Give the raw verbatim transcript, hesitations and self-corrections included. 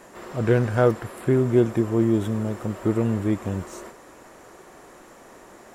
I didn't have to feel guilty for using my computer on weekends.